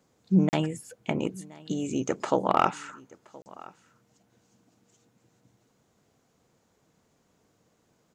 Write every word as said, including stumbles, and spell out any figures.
nice and it's nice easy to pull off. Easy to pull off.